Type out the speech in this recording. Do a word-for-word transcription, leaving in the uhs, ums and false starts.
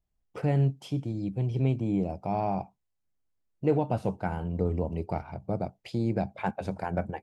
เพื่อนที่ดีเพื่อนที่ไม่ดีแล้วก็เรียกว่าประสบการณ์โดยรวมดีกว่าครับว่าแบบพี่แบบผ่านประสบการณ์แบบไหน